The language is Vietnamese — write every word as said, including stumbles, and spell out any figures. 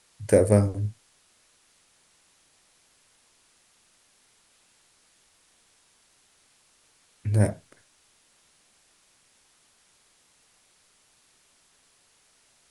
Dạ vâng. Dạ.